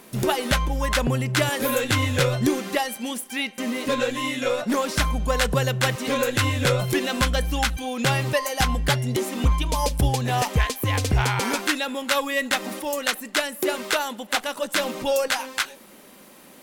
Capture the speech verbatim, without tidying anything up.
Baila poeta molitani Tololilo New dance move street ini Tololilo No shaku gwala gwala bati Tololilo Fina monga supu No impelela mukati ndisi mutima opuna Dance ya ka Fina monga wenda kufola Si dance ya mpambu paka kocha mpola